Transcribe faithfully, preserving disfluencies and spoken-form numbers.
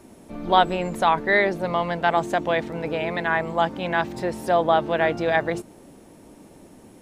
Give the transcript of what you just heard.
Loving soccer is the moment that I'll step away from the game, and I'm lucky enough to still love what I do every